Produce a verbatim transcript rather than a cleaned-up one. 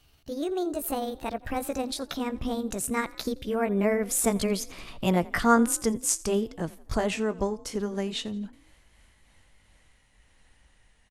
Do you mean to say that a presidential campaign does not keep your nerve centers in a constant state of pleasurable titillation?